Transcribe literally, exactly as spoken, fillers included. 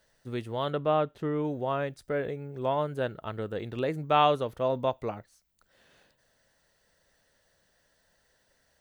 which wander about through wide spreading lawns and under the interlacing boughs of tall poplars.